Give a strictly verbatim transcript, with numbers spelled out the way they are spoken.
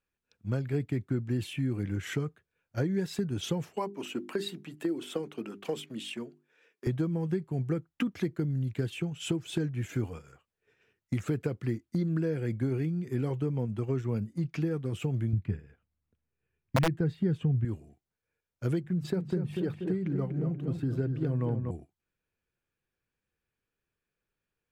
malgré quelques blessures et le choc, a eu assez de sang-froid pour se précipiter au centre de transmission et demander qu'on bloque toutes les communications sauf celles du Führer. Il fait appeler Himmler et Göring et leur demande de rejoindre Hitler dans son bunker. Il est assis à son bureau. Avec une certaine fierté, il leur montre ses habits en lambeaux.